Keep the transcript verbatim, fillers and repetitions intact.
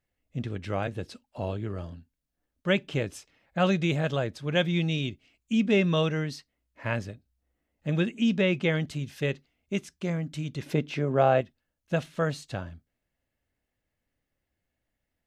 into a drive that's all your own. Brake kits, L E D headlights, whatever you need, eBay Motors has it. And with eBay Guaranteed Fit, it's guaranteed to fit your ride the first time.